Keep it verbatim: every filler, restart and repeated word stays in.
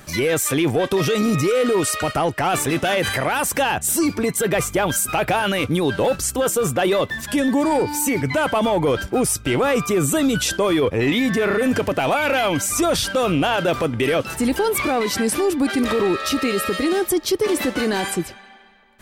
Если вот уже неделю с потолка слетает краска, сыплется гостям в стаканы, неудобства создает, в «Кенгуру» всегда помогут. Успевайте за мечтою. Лидер рынка по товарам все, что надо, подберет. Телефон справочной службы «Кенгуру» четыреста тринадцать четыреста тринадцать.